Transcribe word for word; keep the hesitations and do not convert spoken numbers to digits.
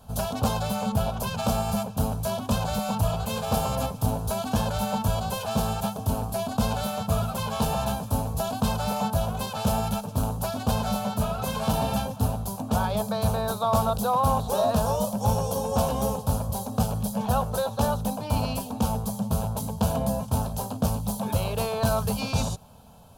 Crying babies on the doorstep, helpless as can be. Lady of the East,